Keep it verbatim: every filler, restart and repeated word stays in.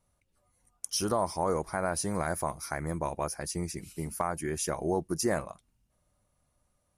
直到好友派大星来访，海绵宝宝才清醒，并发觉小窝不见了。